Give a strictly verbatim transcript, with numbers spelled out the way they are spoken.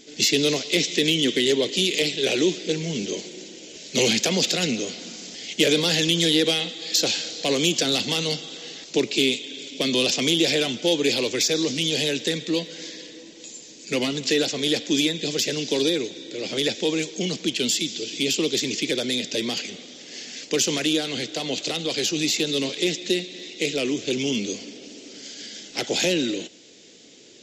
diciéndonos, este niño que llevo aquí es la luz del mundo. Nos los está mostrando. Y además el niño lleva esas palomitas en las manos porque cuando las familias eran pobres, al ofrecer los niños en el templo, normalmente las familias pudientes ofrecían un cordero, pero las familias pobres unos pichoncitos. Y eso es lo que significa también esta imagen. Por eso María nos está mostrando a Jesús diciéndonos, este es la luz del mundo. Acogedlo.